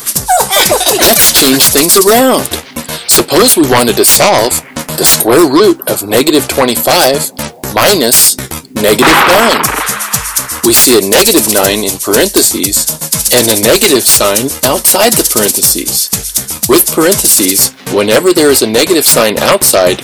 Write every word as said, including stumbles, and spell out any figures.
Let's change things around. Suppose we wanted to solve the square root of negative twenty-five minus negative nine. We see a negative nine in parentheses and a negative sign outside the parentheses. With parentheses, whenever there is a negative sign outside,